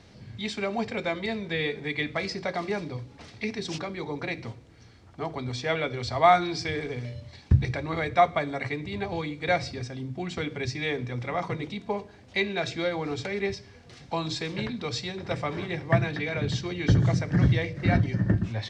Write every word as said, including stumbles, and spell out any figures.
Y es una muestra también de, de que el país está cambiando. Este es un cambio concreto, ¿no? Cuando se habla de los avances, de, de esta nueva etapa en la Argentina, hoy, gracias al impulso del presidente, al trabajo en equipo, en la ciudad de Buenos Aires, once mil doscientas familias van a llegar al sueño de su casa propia este año.